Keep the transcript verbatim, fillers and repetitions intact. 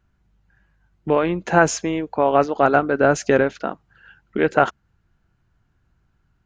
با این تصمیم کاغذ و قلم به دست گرفتم. روی تخته